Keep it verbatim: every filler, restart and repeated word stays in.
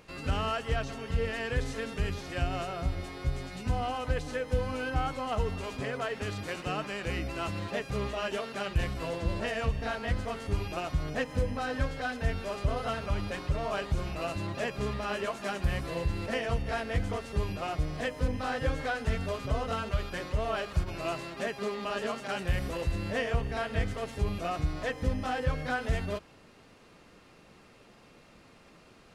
Dalle as mulleres en vexa, móvese dun lado a outro que vai de esquerda a dereita. E tumba o caneco, e o caneco tumba, e tumba o caneco, toda a noite entrou e tumba. E tumba o caneco, e o caneco tumba, e tumba o caneco, toda a noite entrou e tumba. E tumba o caneco, e o caneco tumba, e tumba o caneco.